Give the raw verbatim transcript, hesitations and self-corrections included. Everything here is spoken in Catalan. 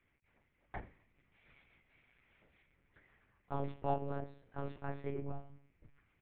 Els pobles els fa ser igual.